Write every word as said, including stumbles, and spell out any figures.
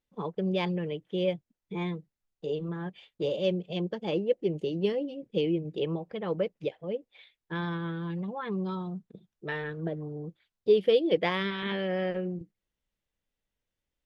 hộ kinh doanh rồi này kia ha. Chị mà vậy em em có thể giúp giùm chị giới giới thiệu giùm chị một cái đầu bếp giỏi à, nấu ăn ngon mà mình chi phí người ta